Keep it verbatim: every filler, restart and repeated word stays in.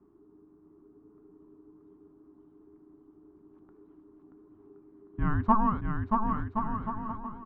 Yeah, you're talking about, yeah, you're talking about, you're talking about, you're talking about.